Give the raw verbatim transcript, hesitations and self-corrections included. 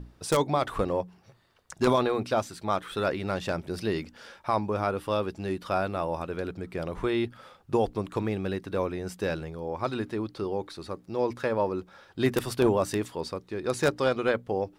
såg matchen och det var nog en klassisk match sådär innan Champions League. Hamburg hade för övrigt ny tränare och hade väldigt mycket energi. Dortmund kom in med lite dålig inställning och hade lite otur också. Så att noll tre var väl lite för stora siffror. Så att jag, jag sätter ändå det på